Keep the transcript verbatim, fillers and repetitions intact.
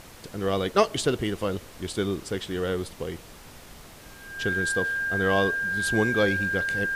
and they're all like, no, you're still a paedophile. You're still sexually aroused by children's stuff. And they're all, this one guy, he got kept,